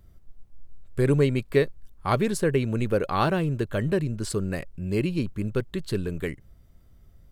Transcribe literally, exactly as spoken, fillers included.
பெருமைமிக்க அவிர்சடை முனிவர் ஆராய்ந்து கண்டறிந்து சொன்ன நெறியைப் பின்பற்றிச் செல்லுங்கள்.